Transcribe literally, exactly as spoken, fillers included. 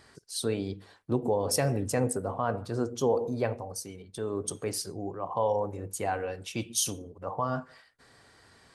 所以如果像你这样子的话，你就是做一样东西，你就准备食物，然后你的家人去煮的话，